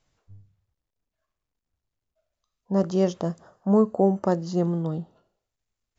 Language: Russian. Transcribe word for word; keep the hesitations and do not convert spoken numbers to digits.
надежда мой ком подземной